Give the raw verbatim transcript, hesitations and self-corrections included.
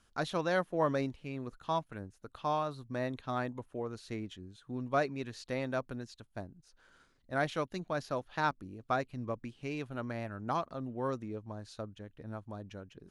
I shall therefore maintain with confidence the cause of mankind before the sages, who invite me to stand up in its defense, and I shall think myself happy if I can but behave in a manner not unworthy of my subject and of my judges.